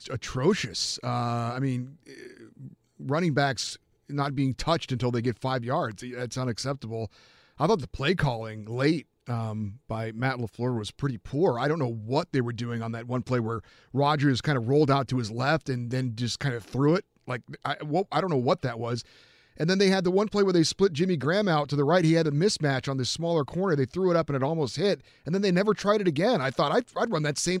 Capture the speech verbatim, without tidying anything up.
atrocious. Uh, I mean, running backs not being touched until they get five yards. It's unacceptable. I thought the play calling late um, by Matt LaFleur was pretty poor. I don't know what they were doing on that one play where Rodgers kind of rolled out to his left and then just kind of threw it. Like, I, well, I don't know what that was. And then they had the one play where they split Jimmy Graham out to the right. He had a mismatch on this smaller corner. They threw it up and it almost hit. And then they never tried it again. I thought I'd, I'd run that same